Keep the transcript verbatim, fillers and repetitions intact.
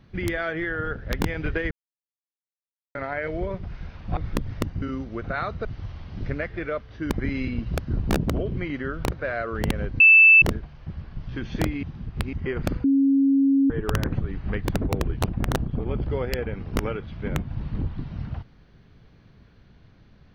Be out here again today in Iowa, who without the connected up to the voltmeter, the battery in it, to see if the generator actually makes the voltage. So let's go ahead and let it spin.